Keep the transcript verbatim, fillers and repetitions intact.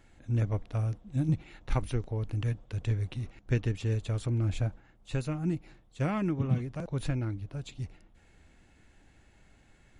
네밥다 아니 탑주고 근데 대베기 배대제 자솜나샤 제가 아니 자누블라기다 고체난기다 지기